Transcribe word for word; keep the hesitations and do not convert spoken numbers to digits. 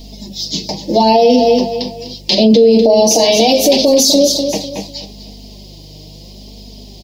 y into e power sin x equals to